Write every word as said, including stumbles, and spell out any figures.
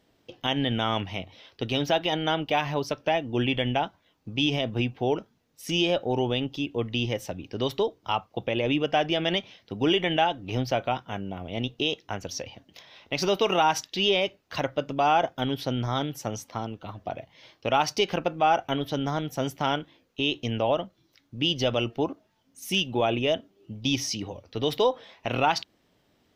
अन्य नाम है। तो घेमसा के अन्य नाम क्या है हो सकता है? गुल्ली डंडा, बी है भई फोड़, सी है ओरोवेंकी और डी है सभी। तो दोस्तों आपको पहले अभी बता दिया मैंने, तो गुल्ली डंडा घेमसा का अन्य नाम है, यानी ए आंसर सही है। नेक्स्ट दोस्तों, राष्ट्रीय खरपतवार अनुसंधान संस्थान कहाँ पर है? तो राष्ट्रीय खरपतवार अनुसंधान संस्थान ए इंदौर, बी जबलपुर, सी ग्वालियर, डी सीहोर। तो दोस्तों राष्ट्र